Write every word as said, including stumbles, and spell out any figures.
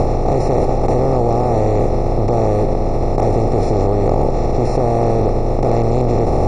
I said, I don't know why, but I think this is real. He said, but I need you to